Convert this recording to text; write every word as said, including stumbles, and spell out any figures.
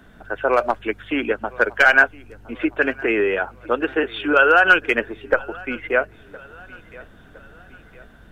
hacerlas más flexibles, más cercanas. Insisto en esta idea, donde es el ciudadano el que necesita justicia,